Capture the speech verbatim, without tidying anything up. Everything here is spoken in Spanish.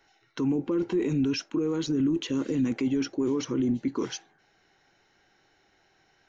Tomó parte en dos pruebas de lucha en aquellos Juegos Olímpicos.